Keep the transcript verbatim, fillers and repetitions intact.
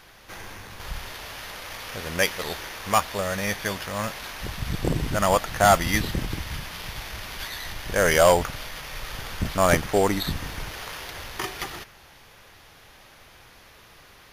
There's a neat little muffler and air filter on it. Don't know what the carby is. Very old. nineteen forties.